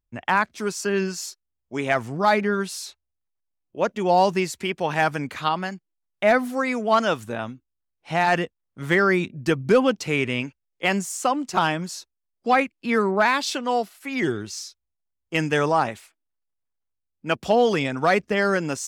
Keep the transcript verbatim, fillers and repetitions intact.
and actresses. We have writers. What do all these people have in common? Every one of them had very debilitating and sometimes quite irrational fears in their life. Napoleon, right there in the